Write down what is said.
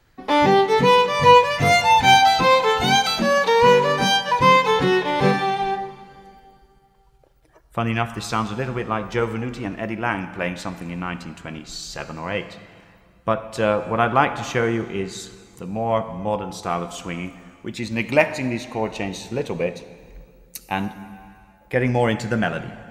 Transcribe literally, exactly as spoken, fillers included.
Funny enough, this sounds a little bit like Joe Venuti and Eddie Lang playing something in nineteen twenty-seven or eight. But uh, what I'd like to show you is the more modern style of swinging, which is neglecting these chord changes a little bit and getting more into the melody.